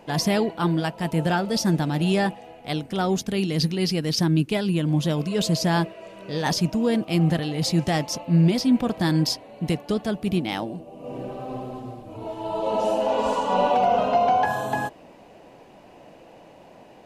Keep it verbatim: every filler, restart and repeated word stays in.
La seu, amb la Catedral de Santa Maria, el claustre i l'església de Sant Miquel i el Museu Diocesà, la situen entre les ciutats més importants de tot el Pirineu.